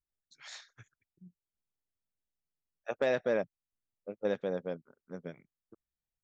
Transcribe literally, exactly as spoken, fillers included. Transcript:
Espera, espera, espera, espera, espera, espera.